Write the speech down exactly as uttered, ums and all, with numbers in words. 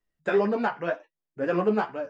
จะลดน้ำหนักด้วยเดี๋ยวจะลดน้ำหนักด้วย